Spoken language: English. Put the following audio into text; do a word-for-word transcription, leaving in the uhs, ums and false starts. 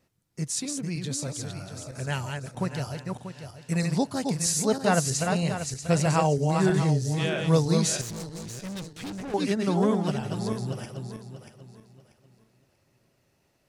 It seemed to be just like a, an out, a quick out, and it looked like it slipped out of his hand because of how weird his release. And the people in the room,